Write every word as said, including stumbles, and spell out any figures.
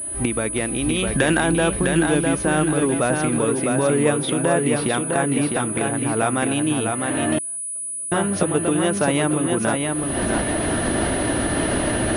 di bagian ini, dan Anda pun dan juga Anda bisa merubah simbol-simbol yang sudah disiapkan di tampilan halaman ini. Dan sebetulnya saya menggunakan